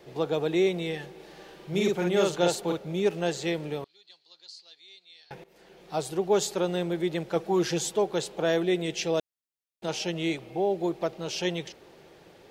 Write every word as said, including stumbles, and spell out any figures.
благоволение, мир принес Господь мир на землю, людям благословение. А с другой стороны, мы видим, какую жестокость проявления человека по отношению к Богу и по отношению к